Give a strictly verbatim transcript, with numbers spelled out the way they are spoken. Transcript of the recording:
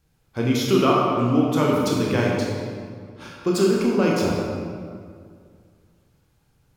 And he stood up and walked over to the gate. But a little later,